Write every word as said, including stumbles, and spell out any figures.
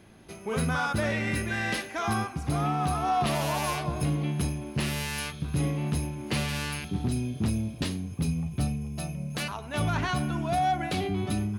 when my baby comes home. I'll never have to worry